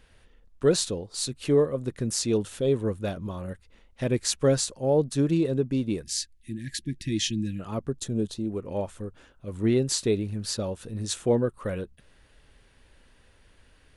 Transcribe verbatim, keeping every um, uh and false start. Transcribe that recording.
Bristol, secure of the concealed favor of that monarch, had expressed all duty and obedience, in expectation that an opportunity would offer of reinstating himself in his former credit